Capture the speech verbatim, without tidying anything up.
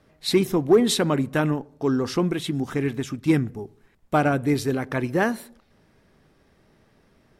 se hizo buen samaritano con los hombres y mujeres de su tiempo, para desde la caridad